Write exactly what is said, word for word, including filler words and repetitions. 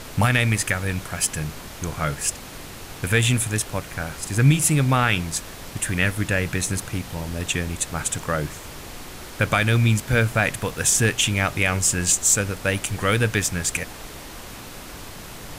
My name is Gavin Preston, your host. The vision for this podcast is a meeting of minds between everyday business people on their journey to master growth. They're by no means perfect, but they're searching out the answers so that they can grow their business, get